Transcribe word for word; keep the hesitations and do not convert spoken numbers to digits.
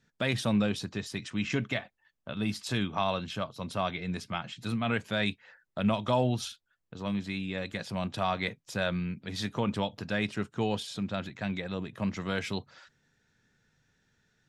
based on those statistics, we should get at least two Haaland shots on target in this match. It doesn't matter if they are not goals, as long as he uh, gets them on target. Um, this is according to Opta data, of course. Sometimes it can get a little bit controversial.